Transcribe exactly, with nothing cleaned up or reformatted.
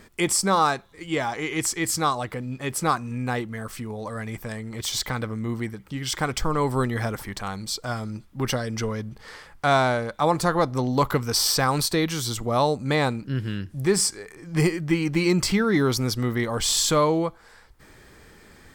it's not, yeah, it's it's not like a, it's not nightmare fuel or anything. It's just kind of a movie that you just kind of turn over in your head a few times, um, which I enjoyed. Uh, I want to talk about the look of the sound stages as well. Man, mm-hmm. this the, the the interiors in this movie are so